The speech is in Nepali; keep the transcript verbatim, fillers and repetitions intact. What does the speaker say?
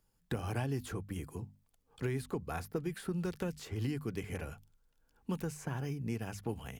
टहराले छोपिएको र यसको वास्तविक सुन्दरता छेलिएको देखेर म त साह्रै निराश पो भएँ।